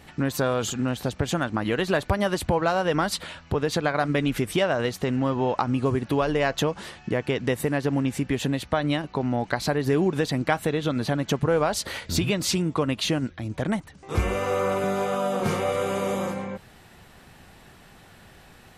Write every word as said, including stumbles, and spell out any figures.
nuestros, nuestras personas mayores. La España despoblada, además, puede ser la gran beneficiada de este nuevo amigo virtual de Atxo, ya que decenas de municipios en España, como Casares de Urdes, en Cáceres, donde se han hecho pruebas, mm. siguen sin conexión a Internet.